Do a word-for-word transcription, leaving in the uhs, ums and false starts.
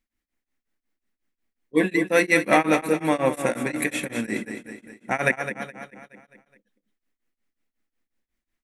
قول لي طيب، أعلى قمة في أمريكا الشمالية، أعلى جبل.